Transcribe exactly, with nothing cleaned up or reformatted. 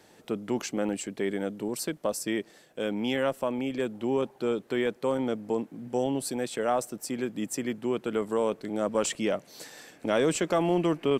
të dukshme në qytetin e Durrësit, pasi mira familje duhet të, të jetojnë me bon, bonusin e qeras të cilit, i cili duhet të lëvrohet nga bashkia. Nga ajo që ka mundur të